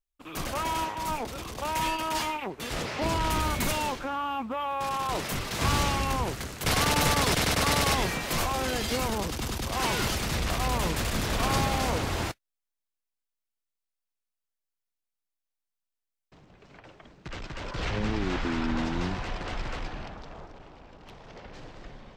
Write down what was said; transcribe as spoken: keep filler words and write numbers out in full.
Oh! Oh! Combo! Combo! Oh! Oh! Oh! Oh, the double! Oh! Oh! Oh!